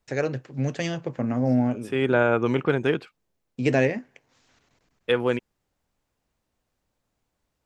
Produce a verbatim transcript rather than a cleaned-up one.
sacaron después, muchos años después, pues, ¿no? Como el- Sí, la dos mil cuarenta y ocho. ¿Y qué tal, eh? Es buenísima.